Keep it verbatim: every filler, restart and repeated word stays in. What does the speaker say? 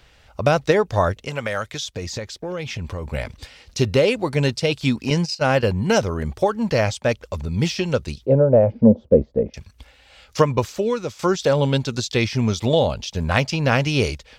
about their part in America's space exploration program. Today, we're going to take you inside another important aspect of the mission of the International Space Station. From before the first element of the station was launched in nineteen ninety-eight